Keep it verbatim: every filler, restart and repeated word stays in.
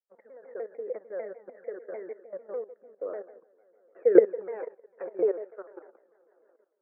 to